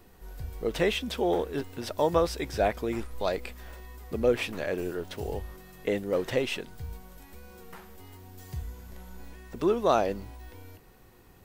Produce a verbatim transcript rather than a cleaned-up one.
Rotation tool is, is almost exactly like the motion editor tool in rotation. The blue line